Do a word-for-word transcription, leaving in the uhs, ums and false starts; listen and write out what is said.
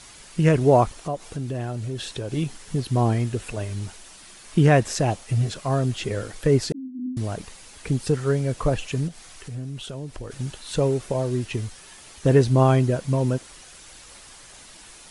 He had walked up and down his study, his mind aflame. He had sat in his armchair, facing light, considering a question to him so important, so far-reaching, that his mind that moment